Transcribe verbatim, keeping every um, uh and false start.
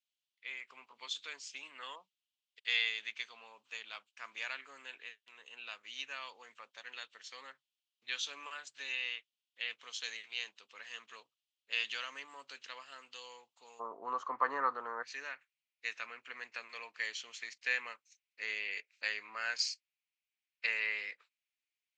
Eh, como propósito en sí, ¿no? Eh, de que como de la, cambiar algo en, el- en, en la vida o impactar en las personas. Yo soy más de eh, procedimiento. Por ejemplo, eh, yo ahora mismo estoy trabajando con unos compañeros de la universidad que estamos implementando lo que es un sistema eh, eh, más eh,